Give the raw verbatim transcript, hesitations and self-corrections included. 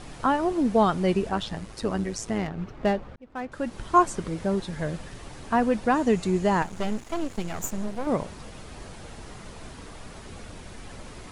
I only want Lady Ushant to understand that if I could possibly go to her, I would rather do that than anything else in the world."